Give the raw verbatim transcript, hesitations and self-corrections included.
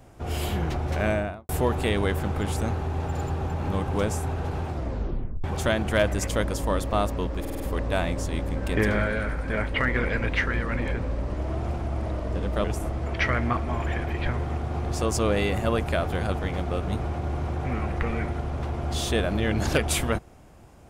uh, four K away from Pushta, northwest. Try and drive this truck as far as possible before dying, so you can get yeah, to it. Yeah, yeah, yeah. Try and get it in a tree or anything. Did it probably try and map mark it if you can. There's also a helicopter hovering above me. Oh, brilliant. Shit, I'm near another truck.